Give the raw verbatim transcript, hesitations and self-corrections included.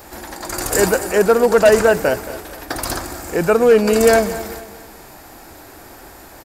इधर इधर नूं कटाई घट है, इधर नूं इन्नी है,